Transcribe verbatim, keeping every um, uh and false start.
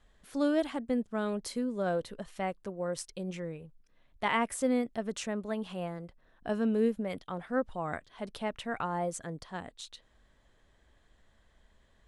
Fluid had been thrown too low to effect the worst injury. The accident of a trembling hand, of a movement on her part, had kept her eyes untouched.